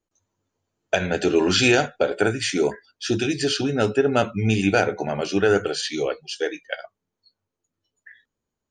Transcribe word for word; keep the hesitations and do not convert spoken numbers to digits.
En meteorologia, per tradició, s'utilitza sovint el terme mil·libar com a mesura de pressió atmosfèrica.